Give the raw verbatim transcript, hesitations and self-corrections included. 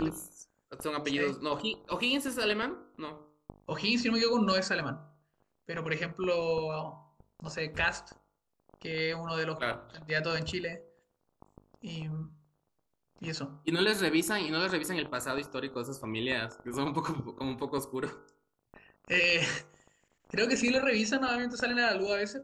son apellidos. ¿Sí? No, ¿O'Higgins es alemán? No. O'Higgins, si no me equivoco, no es alemán. Pero, por ejemplo, no sé, Kast, que es uno de los claro. candidatos en Chile. Y, y eso. Y no les revisan, y no les revisan el pasado histórico de esas familias, que son un poco, como un poco oscuros. Eh, creo que sí les revisan, nuevamente salen a la luz a veces.